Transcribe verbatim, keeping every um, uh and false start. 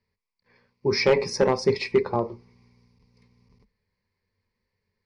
O cheque será certificado.